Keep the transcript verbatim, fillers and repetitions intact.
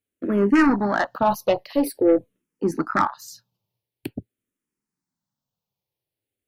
Available at Prospect High School is lacrosse.